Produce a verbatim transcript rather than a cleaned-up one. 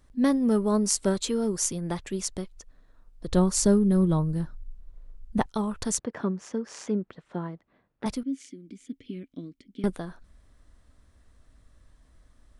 Men were once virtuosi in that respect, but are so no longer. The art has become so simplified that it will soon disappear altogether.